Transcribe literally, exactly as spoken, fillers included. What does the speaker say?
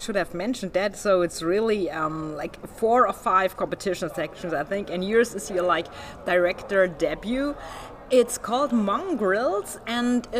should have mentioned that. So it's really um, like four or five competition sections, I think, and yours is your like director debut. It's called Mongrels, and